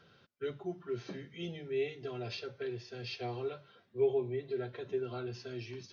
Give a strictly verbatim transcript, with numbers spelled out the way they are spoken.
Le couple fut inhumé dans la chapelle Saint-Charles-Borromée de la cathédrale Saint-Just.